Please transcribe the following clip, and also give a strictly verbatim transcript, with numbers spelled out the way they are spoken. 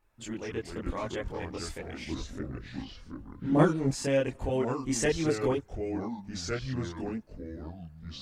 related to the project when it was finished. Martin said, quote, he said he was going, quote, he said he was going, quote,